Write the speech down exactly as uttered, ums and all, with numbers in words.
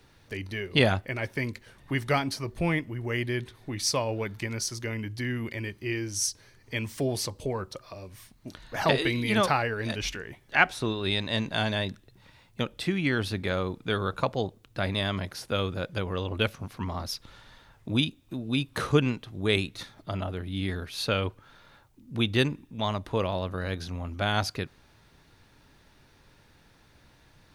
they do. Yeah. And I think we've gotten to the point, we waited, we saw what Guinness is going to do, and it is in full support of helping uh, the know, entire industry. Absolutely. And, and, and I, you know, two years ago, there were a couple dynamics, though, that, that were a little different from us. We, we couldn't wait another year. So we didn't want to put all of our eggs in one basket.